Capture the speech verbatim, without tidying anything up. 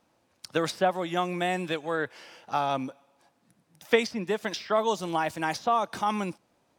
There were several young men that were um, facing different struggles in life, and I saw a common